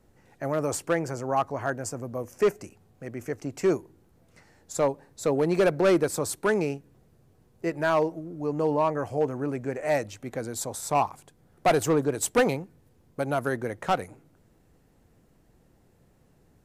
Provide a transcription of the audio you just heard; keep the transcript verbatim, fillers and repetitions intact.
And one of those springs has a Rockwell hardness of about fifty, maybe fifty-two. So, so when you get a blade that's so springy, it now will no longer hold a really good edge because it's so soft. But it's really good at springing, but not very good at cutting.